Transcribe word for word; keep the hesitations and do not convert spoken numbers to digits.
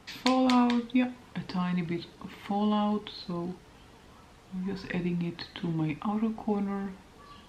fallout, yeah, a tiny bit of fallout, so I'm just adding it to my outer corner